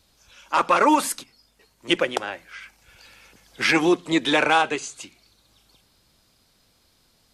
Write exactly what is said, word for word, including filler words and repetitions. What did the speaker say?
А по-русски не понимаешь. Живут не для радости.